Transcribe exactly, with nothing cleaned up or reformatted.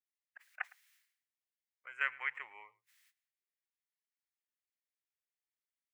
Mas é muito bom.